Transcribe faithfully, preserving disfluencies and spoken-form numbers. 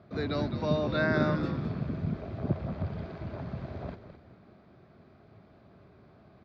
They don't fall down.